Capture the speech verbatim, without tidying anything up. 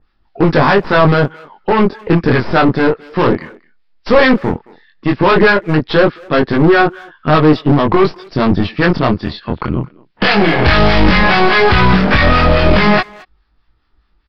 unterhaltsame und interessante Folge. Zur Info: Die Folge mit Jeff Baltanier habe ich im August zweitausendvierundzwanzig aufgenommen.